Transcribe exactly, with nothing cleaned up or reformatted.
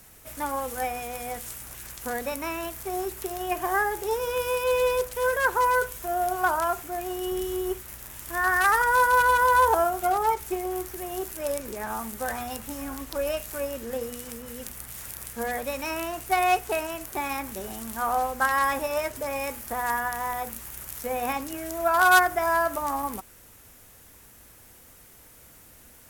No rest for the next day she held it through the heart full of grief. Oh, go to sweet William, grant him quick relief. For the next day came standing all by his bedside, saying, you are the moment